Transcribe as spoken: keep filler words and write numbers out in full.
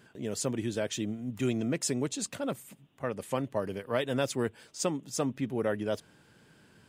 you know, somebody who's actually doing the mixing, which is kind of part of the fun part of it, right? And that's where some some people would argue that's